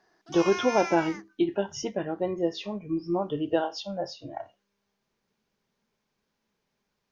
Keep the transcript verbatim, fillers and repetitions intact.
De retour à Paris, il participe à l'organisation du mouvement de libération nationale.